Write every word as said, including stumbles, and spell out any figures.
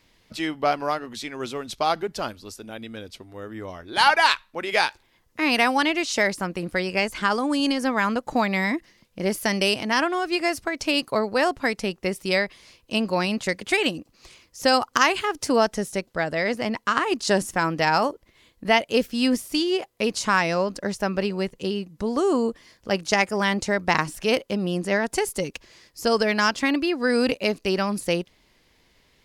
To you by Morongo Casino Resort and Spa. Good times, less than ninety minutes from wherever you are. Louda, what do you got? All right, I wanted to share something for you guys. Halloween is around the corner. It is Sunday, and I don't know if you guys partake or will partake this year in going trick-or-treating. So I have two autistic brothers, and I just found out that if you see a child or somebody with a blue, like jack-o'-lantern basket, it means they're autistic. So they're not trying to be rude if they don't say